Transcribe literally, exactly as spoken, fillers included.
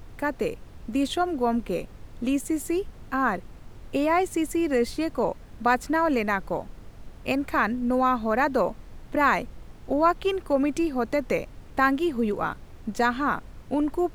ᱠᱟᱛᱮ ᱫᱤᱥᱚᱢ ᱜᱚᱢᱠᱮ, ᱞᱤᱥᱤᱥᱤ ᱟᱨ ᱮ ᱟᱭ ᱥᱤ ᱥᱤ ᱨᱟᱹᱥᱤᱭᱟᱹ ᱠᱚ ᱵᱟᱪᱷᱱᱟᱣ ᱞᱮᱱᱟ ᱠᱚ, ᱮᱱᱠᱷᱟᱱ ᱱᱚᱣᱟ ᱦᱚᱨᱟ ᱫᱚ ᱯᱨᱟᱭ ᱳᱣᱟᱠᱤᱱ ᱠᱚᱢᱤᱴᱤ ᱦᱚᱛᱮᱛᱮ ᱛᱟᱸᱜᱤ ᱦᱩᱭᱩᱜᱼᱟ, ᱡᱟᱦᱟᱸ ᱩᱱᱠᱩ